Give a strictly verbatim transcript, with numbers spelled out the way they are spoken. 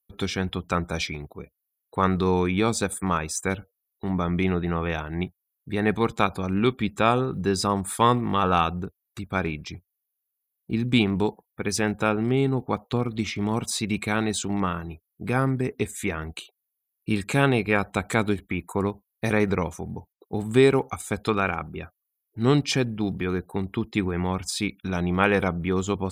milleottocentottantacinque, quando Joseph Meister, un bambino di nove anni, viene portato all'Hôpital des Enfants Malades di Parigi. Il bimbo presenta almeno quattordici morsi di cane su mani, gambe e fianchi. Il cane che ha attaccato il piccolo era idrofobo, ovvero affetto da rabbia. Non c'è dubbio che con tutti quei morsi l'animale rabbioso possa